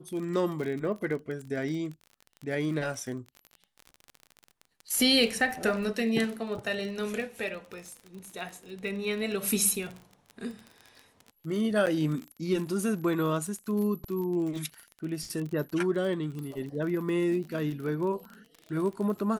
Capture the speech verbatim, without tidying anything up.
su nombre, ¿no? Pero pues de ahí, de ahí nacen. Sí, exacto, no tenían como tal el nombre, pero pues ya tenían el oficio. Mira, y, y entonces, bueno, haces tu, tu, tu licenciatura en ingeniería biomédica y luego, luego ¿cómo tomas